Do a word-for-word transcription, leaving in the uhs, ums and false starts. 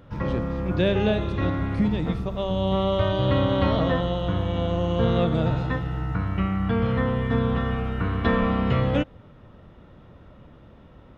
Derlet küneyfane